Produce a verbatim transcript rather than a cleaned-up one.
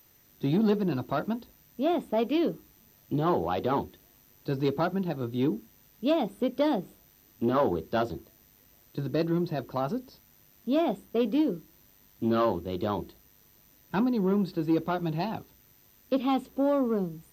Do you live in an apartment? Yes, I do. No, I don't. Does the apartment have a view? Yes, it does. No, it doesn't. Do the bedrooms have closets? Yes, they do. No, they don't. How many rooms does the apartment have? It has four rooms.